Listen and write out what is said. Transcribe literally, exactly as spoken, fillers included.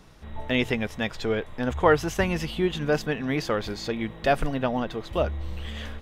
anything that's next to it. And of course, this thing is a huge investment in resources, so you definitely don't want it to explode.